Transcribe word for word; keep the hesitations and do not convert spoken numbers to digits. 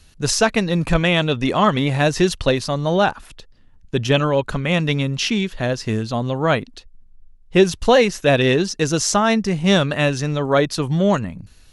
The second in command of the army has his place on the left. The general commanding in chief has his on the right. His place, that is, is assigned to him as in the rites of mourning.